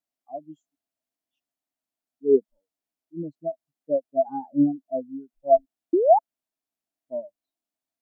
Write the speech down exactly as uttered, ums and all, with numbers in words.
obviously, Leopold, you must not suspect that I am of your party. False.